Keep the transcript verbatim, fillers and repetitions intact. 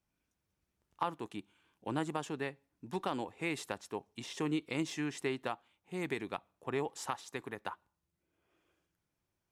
ある時、同じ場所で部下の兵士たちと一緒に演習していたヘーベルがこれを察してくれた。